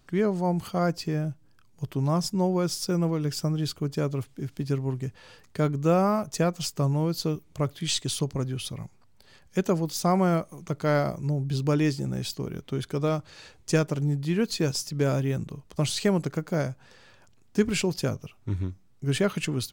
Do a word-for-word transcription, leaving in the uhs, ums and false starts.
в Амхате, вот у нас новая сцена в Александрийского театра в, в Петербурге, когда театр становится практически сопродюсером. Это вот самая такая, ну, безболезненная история. То есть, когда театр не дерет с тебя аренду, потому что схема-то какая? Ты пришел в театр, uh-huh. говоришь, я хочу выступить.